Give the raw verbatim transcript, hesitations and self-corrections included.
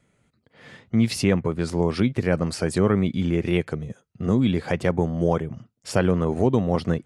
Не всем повезло жить рядом с озерами или реками, ну или хотя бы морем. Соленую воду можно